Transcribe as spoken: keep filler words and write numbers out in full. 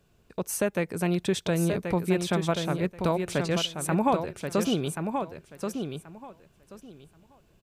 Odsetek zanieczyszczeń Odsetek powietrza w Warszawie to przecież samochody. Co z nimi? Samochody. Co z nimi? Co z nimi?